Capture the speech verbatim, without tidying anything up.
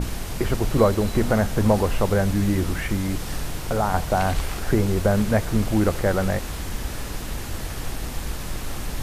És akkor tulajdonképpen ezt egy magasabb rendű jézusi látás fényében nekünk újra kellene